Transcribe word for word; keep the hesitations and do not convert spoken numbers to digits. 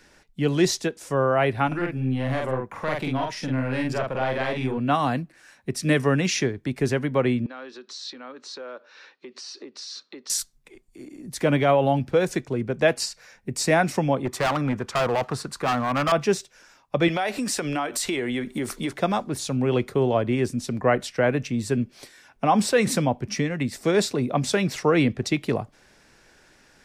you list it for eight hundred and you have a cracking auction and it ends up at eight eighty or nine, it's never an issue because everybody knows it's, you know, it's uh, it's it's it's it's going to go along perfectly. But that's it sounds from what you're telling me the total opposite's going on. And I just I've been making some notes here. You, you've you've come up with some really cool ideas and some great strategies, and and I'm seeing some opportunities. Firstly, I'm seeing three in particular.